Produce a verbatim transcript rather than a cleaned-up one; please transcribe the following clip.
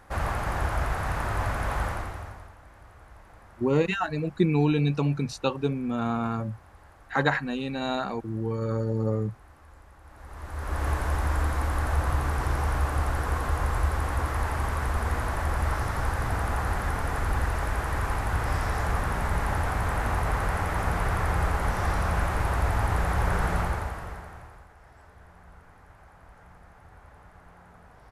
ويعني ممكن نقول إن أنت ممكن تستخدم آه، حاجة حنينة أو آه،